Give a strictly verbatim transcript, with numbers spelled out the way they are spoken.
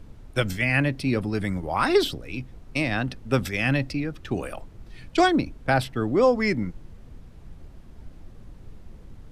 The Vanity of Living Wisely and The Vanity of Toil. Join me, Pastor Will Weedon,